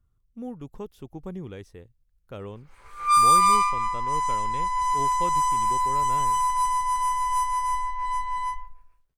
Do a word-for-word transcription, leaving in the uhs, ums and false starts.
মোৰ দুখত চকুপানী ওলাইছে কাৰণ মই মোৰ সন্তানৰ কাৰণে ঔষধ কিনিব পৰা নাই